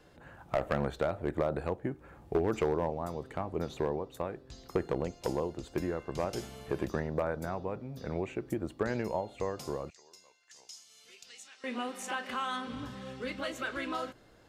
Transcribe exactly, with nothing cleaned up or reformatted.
Our friendly staff will be glad to help you, or to order online with confidence through our website, click the link below this video I provided, hit the green Buy It Now button, and we'll ship you this brand new All-Star Garage Door Remote Control. Replacement remotes dot com. Replacement remote.